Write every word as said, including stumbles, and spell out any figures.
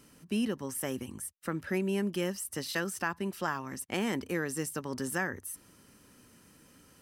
Beatable savings, from premium gifts to show-stopping flowers and irresistible desserts.